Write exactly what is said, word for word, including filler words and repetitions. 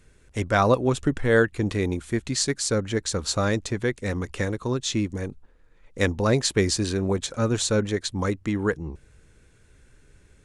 A ballot was prepared containing fifty-six subjects of scientific and mechanical achievement and blank spaces in which other subjects might be written.